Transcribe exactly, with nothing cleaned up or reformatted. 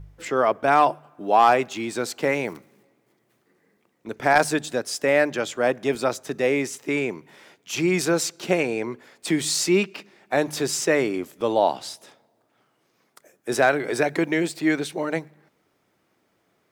Scripture about why Jesus came. And the passage that Stan just read gives us today's theme. Jesus came to seek and to save the lost. Is that, is that good news to you this morning?